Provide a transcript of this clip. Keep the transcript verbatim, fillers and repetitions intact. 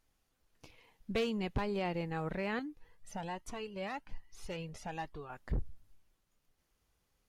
Behin epailearen aurrean, salatzaileak zein salatuak.